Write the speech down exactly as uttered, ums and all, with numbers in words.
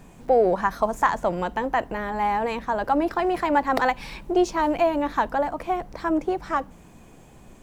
ปู่ค่ะเขาสะสมมาตั้งแต่นานแล้วเลยค่ะแล้วก็ไม่ค่อยมีใครมาทำอะไรดิฉันเองอะค่ะก็เลยโอเคทำที่พัก